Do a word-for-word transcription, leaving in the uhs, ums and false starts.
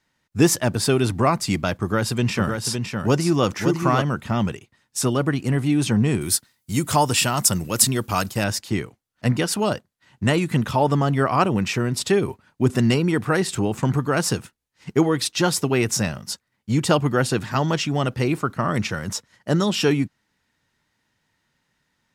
This episode is brought to you by Progressive Insurance. Progressive Insurance. Whether you love true crime love- or comedy, celebrity interviews or news, you call the shots on what's in your podcast queue. And guess what? Now you can call them on your auto insurance too with the Name Your Price tool from Progressive. It works just the way it sounds. You tell Progressive how much you want to pay for car insurance, and they'll show you.